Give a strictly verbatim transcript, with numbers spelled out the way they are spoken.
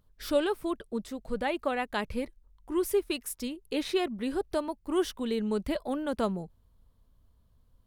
ষোলো ফুট উঁচু খোদাই করা কাঠের ক্রুসিফিক্সটি এশিয়ার বৃহত্তম ক্রুশগুলির মধ্যে অন্যতম।